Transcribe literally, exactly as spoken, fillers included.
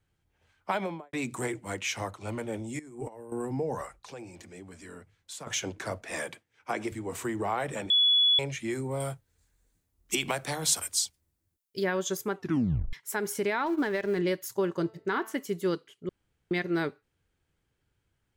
I'm a mighty great white shark, Lemon, and you are a remora clinging to me with your suction cup head. I give you a free ride, and in exchange you uh, eat my parasites. Я уже смотрю сам сериал, наверное, лет сколько он, пятнадцать идет, ну, примерно